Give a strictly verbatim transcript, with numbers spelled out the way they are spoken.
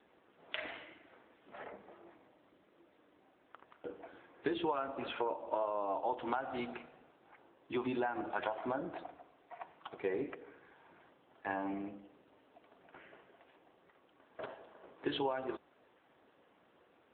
This one is for uh, automatic U V lamp adjustment. Okay, and this one is